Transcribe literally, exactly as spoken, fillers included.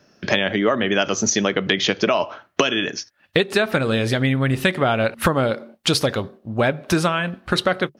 depending on who you are, maybe that doesn't seem like a big shift at all, but it is. It definitely is. I mean, when you think about it from a just like a web design perspective,